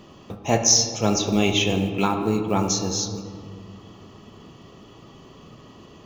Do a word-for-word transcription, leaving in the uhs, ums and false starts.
A pet's transformation gladly grants us